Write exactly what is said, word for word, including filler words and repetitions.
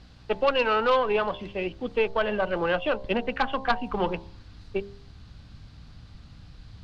se ponen o no, digamos, si se discute cuál es la remuneración. En este caso casi como que... Eh,